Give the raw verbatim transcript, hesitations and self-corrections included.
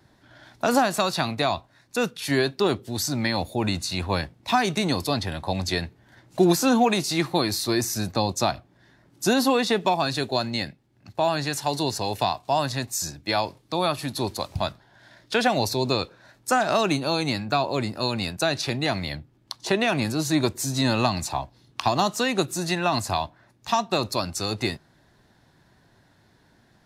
但是还是要强调，这绝对不是没有获利机会，它一定有赚钱的空间。股市获利机会随时都在，只是说一些包含一些观念，包含一些操作手法，包含一些指标，都要去做转换。就像我说的，在二零二一年到二零二二年，在前两年，前两年这是一个资金的浪潮。好，那这一个资金浪潮，它的转折点。